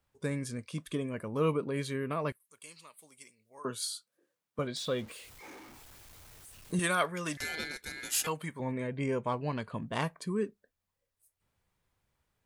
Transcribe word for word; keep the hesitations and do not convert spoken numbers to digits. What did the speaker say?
things, and it keeps getting like a little bit lazier. Not like the game's not fully getting worse, but it's like you're not really tell people on the idea of I want to come back to it.